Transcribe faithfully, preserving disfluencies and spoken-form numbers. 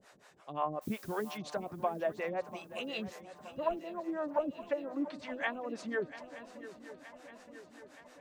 Uh, Pete Carinci stopping by that day at the eighth. But right now we are in Saint Lucas here. Alan is here.